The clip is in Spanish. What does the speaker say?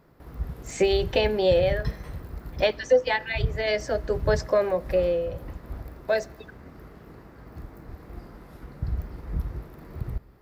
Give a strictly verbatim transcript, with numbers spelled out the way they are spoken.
Sí, qué miedo. Entonces ya a raíz de eso tú pues como que, pues